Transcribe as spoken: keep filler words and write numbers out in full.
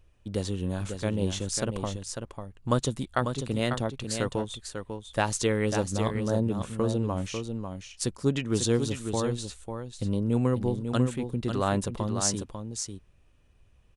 desert in Africa are nations set apart. set apart. Much of the Arctic and Antarctic circles, vast areas of mountain land and frozen marsh, secluded reserves of forest, and innumerable unfrequented lines upon the sea.